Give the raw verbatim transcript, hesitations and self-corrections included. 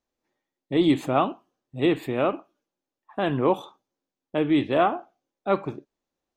Ḥifa, Hifir, Ḥanux, Abidaɛ akked